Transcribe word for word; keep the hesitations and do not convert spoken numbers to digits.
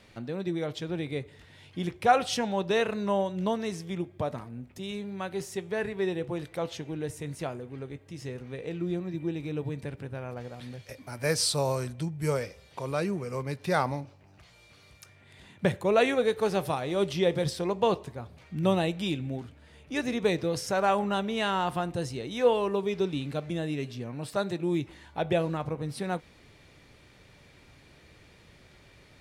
È uno di quei calciatori che il calcio moderno non ne sviluppa tanti, ma che se vai a rivedere poi il calcio, quello essenziale, quello che ti serve, e lui è uno di quelli che lo può interpretare alla grande. Eh, adesso il dubbio è, con la Juve lo mettiamo? Beh, con la Juve che cosa fai? Oggi hai perso Lobotka, non hai Gilmour. Io ti ripeto, sarà una mia fantasia. Io lo vedo lì in cabina di regia, nonostante lui abbia una propensione a